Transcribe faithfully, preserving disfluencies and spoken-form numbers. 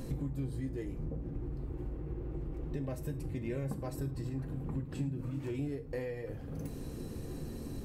que curte os vídeos aí. Tem bastante criança, bastante gente curtindo o vídeo aí. É...